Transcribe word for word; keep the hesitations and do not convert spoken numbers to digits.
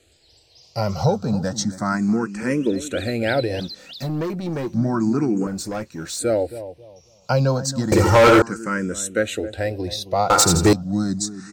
I'm hoping that you find more tangles to hang out in and maybe make more little ones like yourself. I know it's getting harder to find the special tangly spots in big woods,